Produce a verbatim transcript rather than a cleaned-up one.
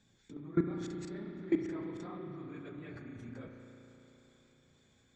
Sono rimasti sempre il caposaldo della mia critica.